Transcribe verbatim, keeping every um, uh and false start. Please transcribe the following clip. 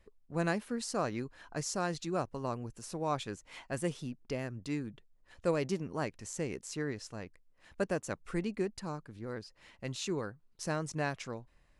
When I first saw you, I sized you up along with the Siwashes as a heap damn dude, though I didn't like to say it serious-like. But that's a pretty good talk of yours, and sure, sounds natural.